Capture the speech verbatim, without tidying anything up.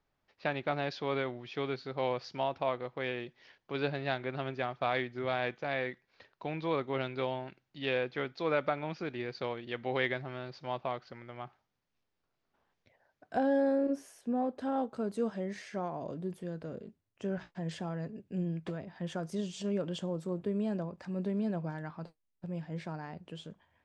像你刚才说的，午休的时候 small talk 会不是很想跟他们讲法语之外，在工作的过程中，也就坐在办公室里的时候，也不会跟他们 small talk 什么的吗？嗯，small talk 就很少，就觉得就是很少人，嗯，对，很少。即使是有的时候我坐对面的，他们对面的话，然后他们也很少来，就是。